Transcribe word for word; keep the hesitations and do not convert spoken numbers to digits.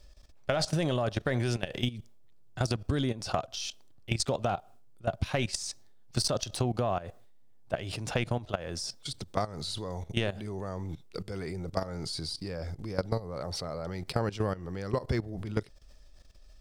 But that's the thing Elijah brings, isn't it? He has a brilliant touch. He's got that that pace for such a tall guy that he can take on players. Just the balance as well. Yeah. The all-round ability and the balance is, yeah, we had none of that outside of that. I mean, Cameron Jerome, I mean, a lot of people will be looking